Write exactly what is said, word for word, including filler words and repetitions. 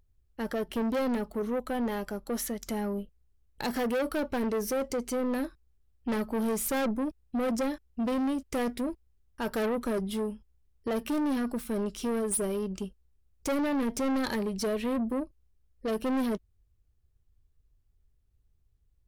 akakimbia na kuruka na akakosa tawi. Akageuka pande zote tena na kuhesabu moja, mbili, tatu, akaruka juu, lakini hakufanikiwa zaidi. Tena na tena alijaribu, lakini